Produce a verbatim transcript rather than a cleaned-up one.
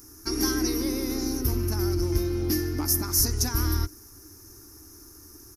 Andare lontano, bastasse già